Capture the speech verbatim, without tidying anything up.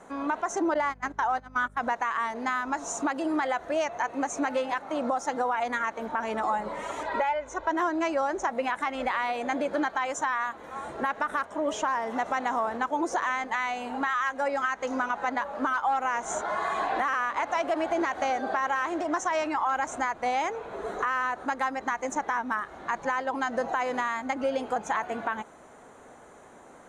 mapasimulan ang taon ng mga kabataan na mas maging malapit at mas maging aktibo sa gawain ng ating Panginoon. Dahil sa panahon ngayon, sabi nga kanina ay nandito na tayo sa napaka-crucial na panahon na kung saan ay maaagaw yung ating mga, mga oras na ito ay gamitin natin para hindi masayang yung oras natin at magamit natin sa tama at lalong nandun tayo na naglilingkod sa ating Panginoon.